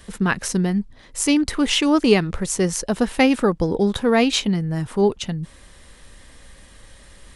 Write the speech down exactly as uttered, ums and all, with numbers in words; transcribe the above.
of Maximin seemed to assure the empresses of a favourable alteration in their fortune.